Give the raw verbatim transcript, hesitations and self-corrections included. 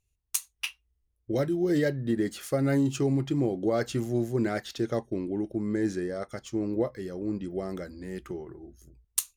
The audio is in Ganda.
Waliwo eyaddira ekifaananyi ky'omutima ogwa kivuuvu n'akiteeka kungulu ku mmeeza eya kacungwa eyawundibwa nga neetooloovu.